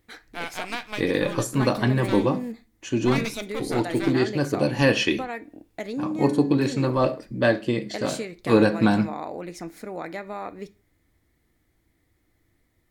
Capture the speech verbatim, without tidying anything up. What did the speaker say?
Ee, aslında anne baba çocuğun ortaokul yaşına kadar her şeyi. Ya, ortaokul yaşında var belki işte öğretmen